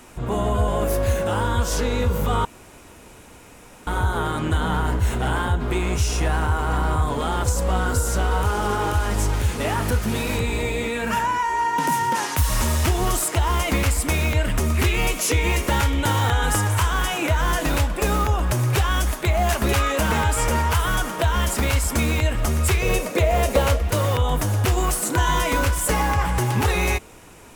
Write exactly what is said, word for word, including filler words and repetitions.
Ожива, она обещала спасать этот мир. Пускай весь мир кричит о нас, а я люблю, как в первый раз, отдать весь мир тебе готов. Пусть знают все, мы